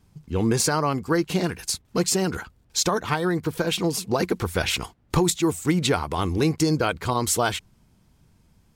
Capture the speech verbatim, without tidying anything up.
you'll miss out on great candidates like Sandra. Start hiring professionals like a professional. Post your free job on linkedin dot com slash